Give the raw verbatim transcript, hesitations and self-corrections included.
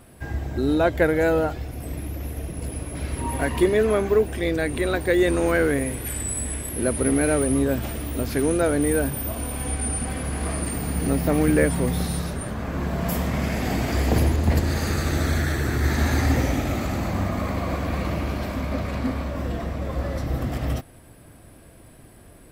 La Cargada, aquí mismo en Brooklyn, aquí en la calle nueve, la primera avenida, la segunda avenida, no está muy lejos.